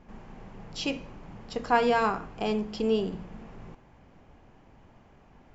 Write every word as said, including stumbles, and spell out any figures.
Chip Jakayla and Kinley